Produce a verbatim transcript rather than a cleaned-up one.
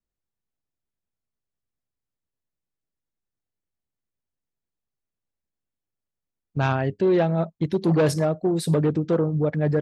Nah, itu yang itu tugasnya aku sebagai tutor buat ngajar